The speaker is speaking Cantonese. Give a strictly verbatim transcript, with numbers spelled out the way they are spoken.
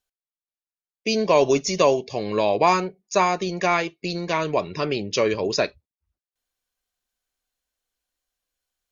邊個會知道銅鑼灣渣甸街邊間雲吞麵最好食